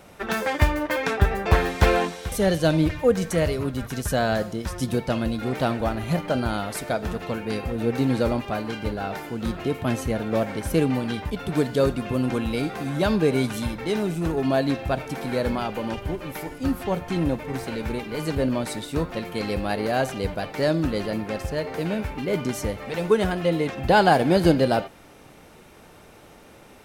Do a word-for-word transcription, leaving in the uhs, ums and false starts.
Chers amis auditeurs et auditrices de Studio Tamanigo Tangwana Hertana Sukabe Jokolbe. Aujourd'hui nous allons parler de la folie dépensière lors des cérémonies Itugol Djaoudi Bongolei Yambereji. De nos jours au Mali, particulièrement à Bamako, il faut une fortune pour célébrer les événements sociaux tels que les mariages, les baptêmes, les anniversaires et même les décès. Mais dans la maison de la